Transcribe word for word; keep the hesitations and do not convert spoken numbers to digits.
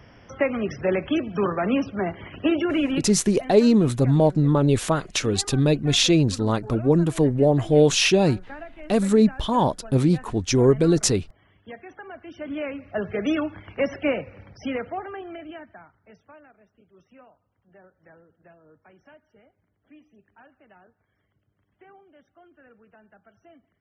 It is the aim of the modern manufacturers to make machines like the wonderful one-horse Shay, every part of equal durability.